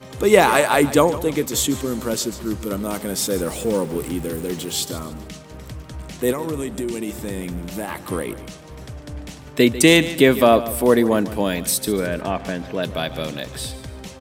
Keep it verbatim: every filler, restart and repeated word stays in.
But yeah, I, I don't think it's a super impressive group, but I'm not going to say they're horrible either. They're just, um, they don't really do anything that great. They did give up forty-one points to an offense led by Bo Nix.